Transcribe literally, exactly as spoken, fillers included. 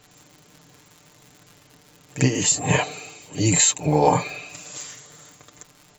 песня икс о